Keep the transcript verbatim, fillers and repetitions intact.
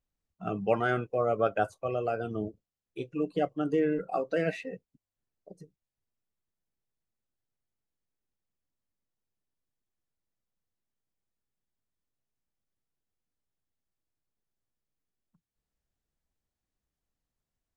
বনায়ন করা বা গাছপালা লাগানো, এগুলো কি আপনাদের আওতায় আসে?